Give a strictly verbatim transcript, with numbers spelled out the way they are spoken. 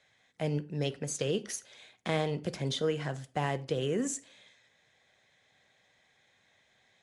and make mistakes and potentially have bad days.